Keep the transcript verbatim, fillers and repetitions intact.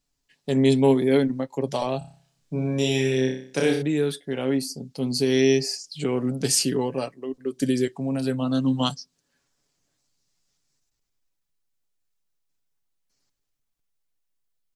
el mismo video y no me acordaba ni de tres videos que hubiera visto. Entonces yo decidí borrarlo, lo utilicé como una semana nomás.